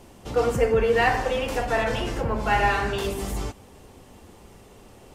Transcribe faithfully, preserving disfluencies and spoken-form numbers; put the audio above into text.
como seguridad jurídica para mí como para mis